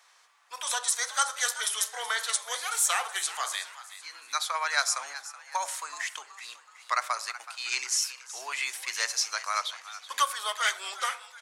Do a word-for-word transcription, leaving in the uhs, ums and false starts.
Não estou satisfeito por causa que as pessoas prometem as coisas e elas sabem o que eles estão fazendo. E na sua avaliação, qual foi o estopim para fazer com que eles hoje fizessem essas declarações? Porque eu fiz uma pergunta